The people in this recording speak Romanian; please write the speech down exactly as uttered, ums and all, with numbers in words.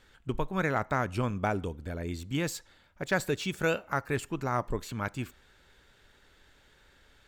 După cum relata John Baldock de la S B S, această cifră a crescut la aproximativ